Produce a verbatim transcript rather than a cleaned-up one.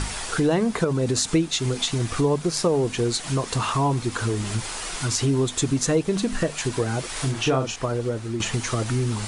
Krylenko made a speech in which he implored the soldiers not to harm Dukhonin, as he was to be taken to Petrograd and judged by the Revolutionary Tribunal.